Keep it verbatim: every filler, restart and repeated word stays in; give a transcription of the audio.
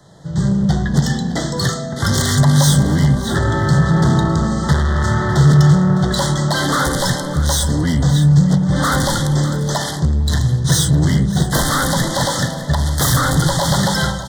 Sweet. Sweet.